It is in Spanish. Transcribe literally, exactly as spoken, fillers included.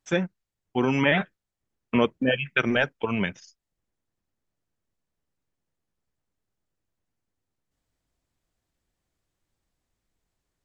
por un mes, no tener internet por un mes.